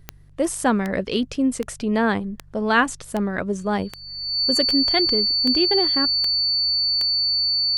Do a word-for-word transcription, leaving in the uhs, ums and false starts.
This summer of eighteen sixty-nine, the last summer of his life, was a contented and even a happy